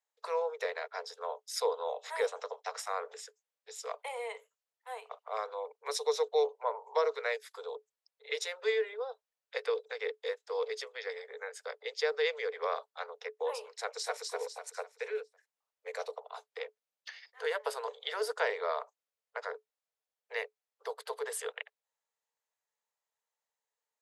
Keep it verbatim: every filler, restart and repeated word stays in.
黒みたいな感じの層の服屋さんとかもたくさんあるんですよ、実は。ええはい。あの、まあ、そこそこ、まあ、悪くない服の、エイチアンドエム よりは、えっと、だけ、えっと、エイチアンドエム じゃなくて、何ですか、エイチアンドエム よりは、あの、結構、そのちゃんとした服を使ってるメーカーとかもあって、やっぱその、色使いが、なんか、ね、独特ですよね。